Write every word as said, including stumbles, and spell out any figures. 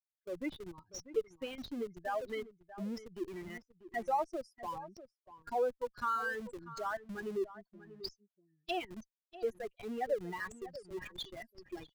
prohibition laws, expansion and development, and use of the internet has also spawned colorful cons and dark money-making corners. And just like any other massive social shift, like